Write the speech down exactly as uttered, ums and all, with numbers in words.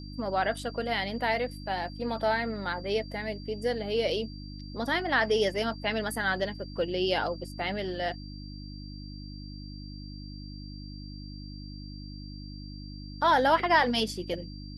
ما بعرفش اكلها. يعني انت عارف آه، في مطاعم عادية بتعمل بيتزا اللي هي ايه، المطاعم العادية زي ما بتعمل مثلا عندنا في الكلية او بتستعمل. اه لو حاجة على الماشي كده.